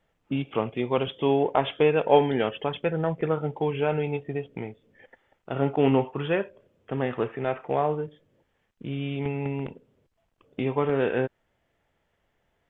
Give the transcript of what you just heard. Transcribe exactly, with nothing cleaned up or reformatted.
E pronto, e agora estou à espera, ou melhor, estou à espera não, que ele arrancou já no início deste mês. Arrancou um novo projeto, também relacionado com algas, e, e agora